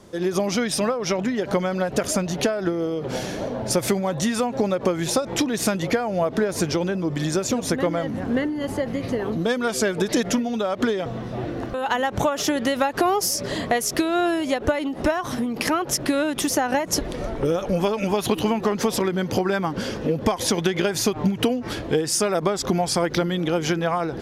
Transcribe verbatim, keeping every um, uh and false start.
Les enjeux, ils sont là. Aujourd'hui, il y a quand même l'intersyndicale. Euh, ça fait au moins dix ans qu'on n'a pas vu ça. Tous les syndicats ont appelé à cette journée de mobilisation. C'est quand même... La, même la C F D T. Hein. Même la C F D T, tout le monde a appelé. Hein. Euh, à l'approche des vacances, est-ce qu'il n'y a pas une peur, une crainte que tout s'arrête ? euh, on, va, on va se retrouver encore une fois sur les mêmes problèmes. Hein. On part sur des grèves saute-mouton et ça, là-bas, commence à réclamer une grève générale.